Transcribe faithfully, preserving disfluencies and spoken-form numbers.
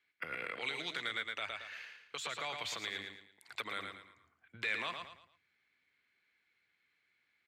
oli uutinen, että jossain kaupassa niin tämmöinen Dena,